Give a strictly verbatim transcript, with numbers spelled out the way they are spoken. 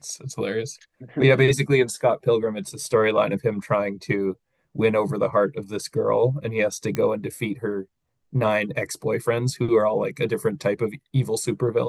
It's, it's hilarious. But yeah, basically in Scott Pilgrim, it's a storyline of him trying to win over the heart of this girl, and he has to go and defeat her nine ex-boyfriends who are all like a different type of evil supervillain.